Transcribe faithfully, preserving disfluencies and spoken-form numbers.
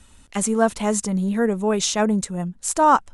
As he left Hesdin, he heard a voice shouting to him, "Stop!